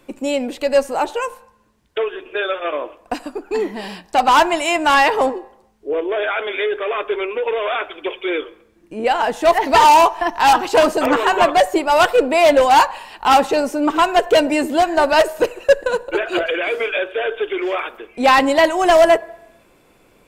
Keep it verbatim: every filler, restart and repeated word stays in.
اتنين مش كده يا استاذ اشرف؟ جوز اتنين اه. طب عامل ايه معاهم؟ والله عامل ايه؟ طلعت من نقره وقعت في دحتير. يا شفت بقى اهو عشان استاذ محمد بس يبقى واخد باله ها عشان استاذ محمد كان بيظلمنا بس. لا العيب الاساسي في الوحده. يعني لا الاولى ولا